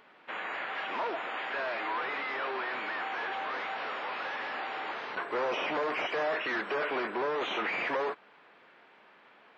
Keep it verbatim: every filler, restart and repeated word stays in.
Smokestack Radio in Memphis, break triple nine. Well, Smokestack, you're definitely blowing some smoke.